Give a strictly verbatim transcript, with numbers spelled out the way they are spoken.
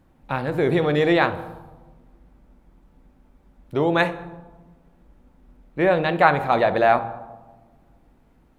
อ่านหนังสือพิมพ์วันนี้หรือยังดูไหมเรื่องนั้นกลายเป็นข่าวใหญ่ไปแล้ว